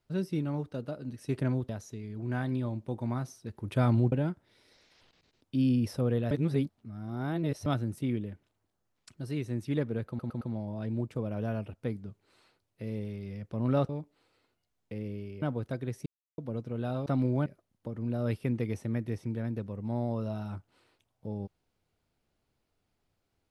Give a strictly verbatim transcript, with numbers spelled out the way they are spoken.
No sé si no me gusta, ta- si es que no me gusta, hace un año o un poco más escuchaba Mura y sobre la no sé, man, es más sensible. No sé si sensible, pero es como, como, como hay mucho para hablar al respecto. Eh, por un lado, eh, una, pues está creciendo, por otro lado, está muy bueno. Por un lado hay gente que se mete simplemente por moda, o